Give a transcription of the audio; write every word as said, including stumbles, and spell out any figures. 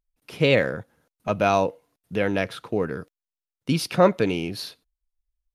care about their next quarter. These companies